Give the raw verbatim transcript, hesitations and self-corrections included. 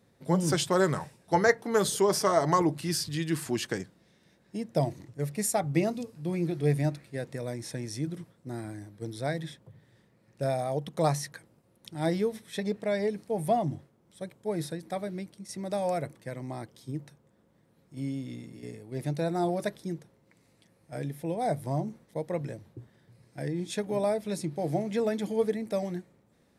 Conta hum. essa história, não. Como é que começou essa maluquice de, de Fusca aí? Então, eu fiquei sabendo do, do evento que ia ter lá em São Isidro, na Buenos Aires, da Autoclássica. Aí eu cheguei para ele, pô, vamos. Só que, pô, isso aí tava meio que em cima da hora, porque era uma quinta e o evento era na outra quinta. Aí ele falou, é, vamos, qual o problema? Aí a gente chegou lá e falei assim, pô, vamos de Land Rover então, né?